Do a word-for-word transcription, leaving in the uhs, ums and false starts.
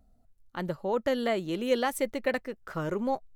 அந்த ஹோட்டல்ல எலி எல்லாம் செத்து கிடக்கு, கருமம்.